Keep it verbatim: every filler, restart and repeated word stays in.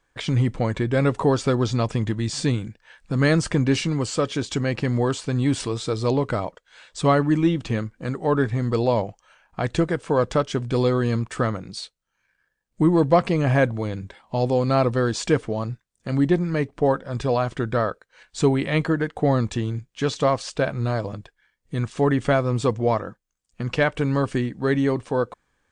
he pointed, and of course there was nothing to be seen. The man's condition was such as to make him worse than useless as a lookout, so I relieved him and ordered him below. I took it for a touch of delirium tremens. We were bucking a head wind, although not a very stiff one, and we didn't make port until after dark, so we anchored at Quarantine, just off Staten Island, in forty fathoms of water, and Captain Murphy radioed for a